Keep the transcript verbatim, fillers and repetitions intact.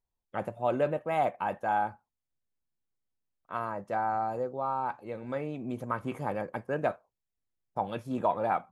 อาจจะพอเริ่มแรกๆอาจจะอาจจะเรียกว่ายังไม่มีสมาธิขนาดนั้นอาจจะเริ่มแบบสองนาทีก่อนก็ได้ครับ